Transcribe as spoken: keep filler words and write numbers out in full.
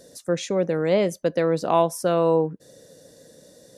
For sure there is, but there was also